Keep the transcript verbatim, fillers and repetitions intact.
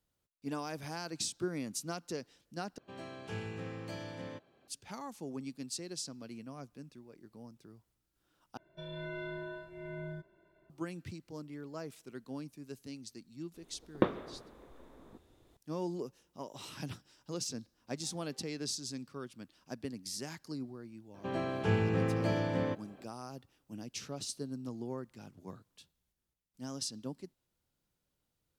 You know, I've had experience, not to, not to. It's powerful when you can say to somebody, you know, I've been through what you're going through. I bring people into your life that are going through the things that you've experienced. Oh, oh listen, I just want to tell you this is encouragement. I've been exactly where you are. Let me tell you, when God, when I trusted in the Lord, God worked. Now listen, don't get